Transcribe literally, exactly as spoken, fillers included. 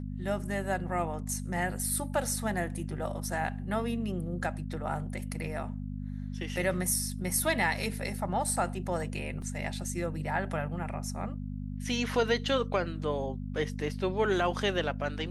Love, Death and Robots. Me súper suena el título. O sea, no vi ningún capítulo antes, creo. Sí, sí. Pero me, me suena. ¿Es, es famosa? Tipo de que, no sé, haya sido viral por alguna razón. Sí, fue de hecho cuando este, estuvo el auge de la pandemia.